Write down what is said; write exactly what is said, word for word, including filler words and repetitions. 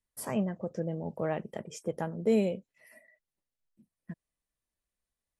些細なことでも怒られたりしてたので、